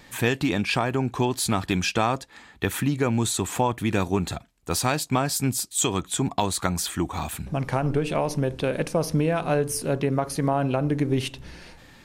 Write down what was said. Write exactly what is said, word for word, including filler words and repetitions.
fällt die Entscheidung kurz nach dem Start, der Flieger muss sofort wieder runter. Das heißt meistens zurück zum Ausgangsflughafen. Man kann durchaus mit etwas mehr als dem maximalen Landegewicht